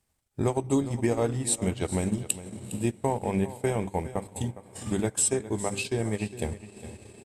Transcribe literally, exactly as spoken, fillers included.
L'ordolibéralisme germanique dépend en effet en grande partie de l'accès au marché américain.